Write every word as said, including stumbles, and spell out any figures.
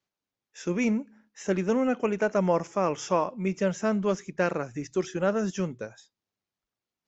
Sovint se li dóna una qualitat amorfa al so mitjançant dues guitarres distorsionades juntes.